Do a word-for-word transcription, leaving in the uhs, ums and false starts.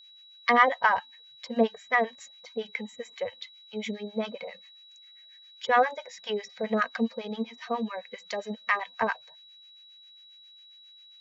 Add up. To make sense, to be consistent, usually negative. John's excuse for not completing his homework just doesn't add up.